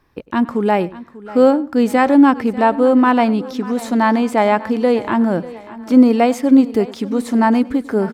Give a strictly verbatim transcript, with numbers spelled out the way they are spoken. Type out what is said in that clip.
आंखौलाय हो गैजा रोङाखैब्लाबो मालायनि खिबु सुनानै जायाखैलै आङो दिनैलाय सोरनिथो खिबु सुनानै फैखो